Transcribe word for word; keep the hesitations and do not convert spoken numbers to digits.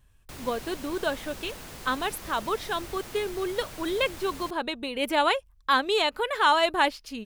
গত দু দশকে আমার স্থাবর সম্পত্তির মূল্য উল্লেখযোগ্যভাবে বেড়ে যাওয়ায় আমি এখন হাওয়ায় ভাসছি।